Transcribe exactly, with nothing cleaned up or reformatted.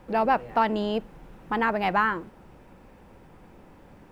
แล้วแบบตอนนี้มะนาวเป็นไงบ้าง